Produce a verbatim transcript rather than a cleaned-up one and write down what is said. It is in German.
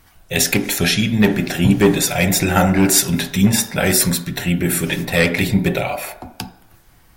Es gibt verschiedene Betriebe des Einzelhandels und Dienstleistungsbetriebe für den täglichen Bedarf.